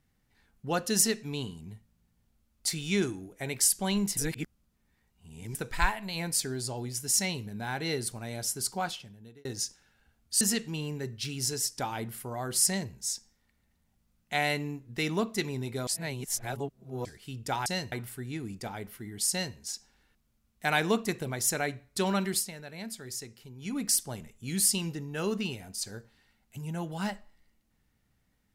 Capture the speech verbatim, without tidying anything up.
What does it mean to you? And explain to me. The patent answer is always the same, and that is when I ask this question, and it is, does it mean that Jesus died for our sins? And they looked at me and they go, he died for you. He died for your sins. And I looked at them. I said, I don't understand that answer. I said, can you explain it? You seem to know the answer. And you know what?